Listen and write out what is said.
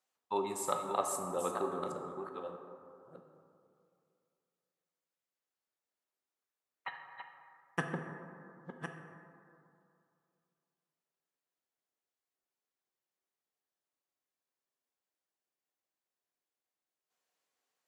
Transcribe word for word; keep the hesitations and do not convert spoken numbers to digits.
O insan aslında bakıldığında